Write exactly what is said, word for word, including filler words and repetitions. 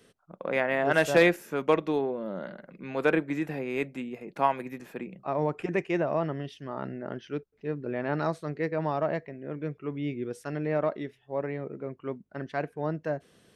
يعني انا بس شايف برضو آه، مدرب جديد هيدي هي- طعم جديد للفريق يعني. هو كده كده اه انا مش مع ان انشيلوتي يفضل، يعني انا اصلا كده كده مع رايك ان يورجن كلوب يجي، بس انا ليا راي في حوار يورجن كلوب. انا مش عارف هو انت